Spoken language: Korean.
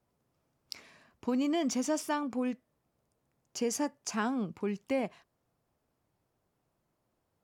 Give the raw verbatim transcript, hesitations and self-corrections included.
본인은 제사상 볼, 제사장 볼 때